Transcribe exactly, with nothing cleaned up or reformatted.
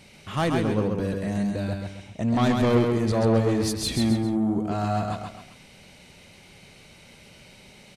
hide it a little bit, and uh, and my vote is always to uh,